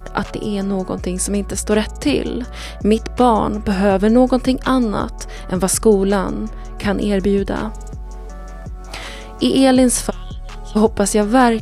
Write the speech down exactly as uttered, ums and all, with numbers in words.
att det är någonting som inte står rätt till. Mitt barn behöver någonting annat än vad skolan kan erbjuda. I Elins fall hoppas jag verkligen